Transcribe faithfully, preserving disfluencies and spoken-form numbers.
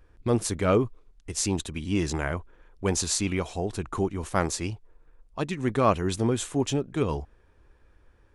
Months ago, it seems to be years now, when Cecilia Holt had caught your fancy, I did regard her as the most fortunate girl.